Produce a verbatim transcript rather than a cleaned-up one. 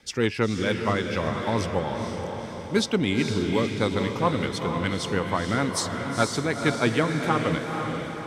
administration led by John Osborne. Mister Mead, who worked as an economist in the Ministry of Finance, has selected a young cabinet